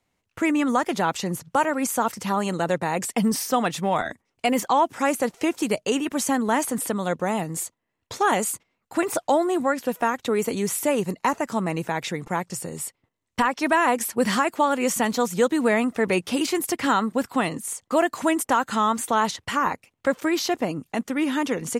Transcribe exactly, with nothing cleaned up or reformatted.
premium luggage options, buttery soft Italian leather bags, and so much more. And is all priced at fifty to eighty percent less than similar brands. Plus, Quince only works with factories that use safe and ethical manufacturing practices. Pack your bags with high-quality essentials you'll be wearing for vacations to come with Quince. Go to quince dot com slash pack for free shipping and three hundred